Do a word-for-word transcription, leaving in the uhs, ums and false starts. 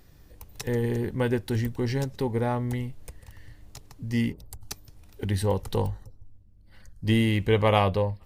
eh, mi ha detto cinquecento grammi di risotto di preparato.